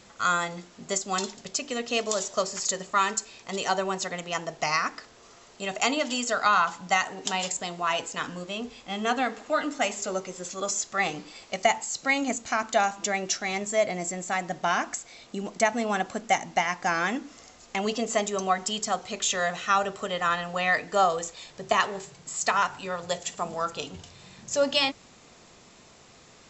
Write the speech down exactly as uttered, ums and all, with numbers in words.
on this one particular cable is closest to the front, and the other ones are going to be on the back. You know, if any of these are off, that might explain why it's not moving. And another important place to look is this little spring. If that spring has popped off during transit and is inside the box, you definitely want to put that back on. And we can send you a more detailed picture of how to put it on and where it goes, but that will stop your lift from working. So again,